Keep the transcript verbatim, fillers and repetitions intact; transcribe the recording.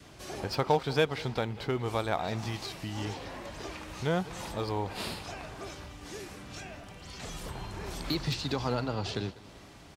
Jetzt verkauft er selber schon deine Türme, weil er einsieht, wie... Ne? Also... Episch die doch an anderer Stelle.